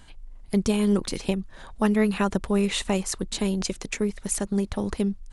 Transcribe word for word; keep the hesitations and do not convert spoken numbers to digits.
And Dan looked at him, wondering how the boyish face would change if the truth was suddenly told him.